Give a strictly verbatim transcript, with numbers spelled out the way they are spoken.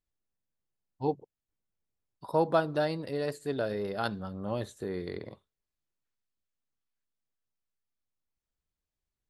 Hope, Hope Van Dyne era este, la de Ant-Man, ¿no? Este.